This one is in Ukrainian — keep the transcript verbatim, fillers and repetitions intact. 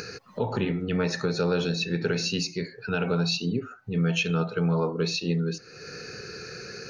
Окрім німецької залежності від російських енергоносіїв, Німеччина отримала в Росії інвестиції